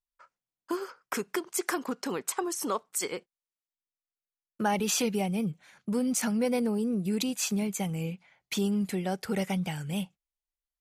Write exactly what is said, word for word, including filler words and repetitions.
어, 그 끔찍한 고통을 참을 순 없지. 마리 실비아는 문 정면에 놓인 유리 진열장을 빙 둘러 돌아간 다음에